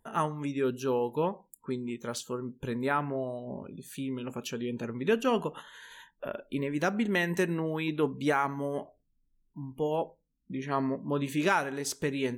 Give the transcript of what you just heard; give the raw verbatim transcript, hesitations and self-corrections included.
a un videogioco, quindi trasform- prendiamo il film e lo facciamo diventare un videogioco, eh, inevitabilmente noi dobbiamo un po', diciamo, modificare l'esperienza